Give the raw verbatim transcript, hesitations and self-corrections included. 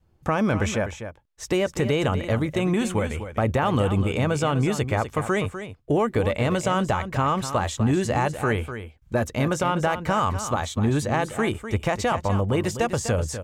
Prime membership. Stay up to date on everything newsworthy by downloading the Amazon Music app for free or go to amazon.com slash news ad free. That's amazon.com slash news ad free to catch up on the latest episodes